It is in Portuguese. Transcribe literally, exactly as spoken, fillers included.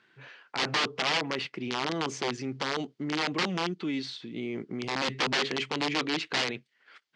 adotar umas crianças, então me lembrou muito isso, e me remeteu bastante quando eu joguei Skyrim.